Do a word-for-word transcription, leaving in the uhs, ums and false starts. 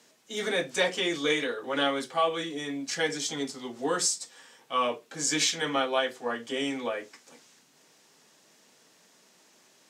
even a decade later, when I was probably in transitioning into the worst uh, position in my life where I gained like, like